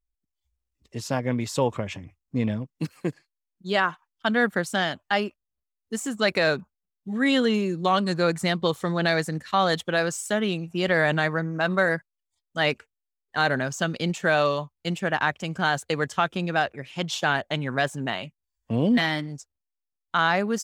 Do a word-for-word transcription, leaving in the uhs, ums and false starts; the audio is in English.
it's not going to be soul crushing, you know? Yeah, one hundred percent. I, this is like a really long ago example from when I was in college, but I was studying theater, and I remember like, I don't know, some intro, intro to acting class. They were talking about your headshot and your resume. Mm. And I was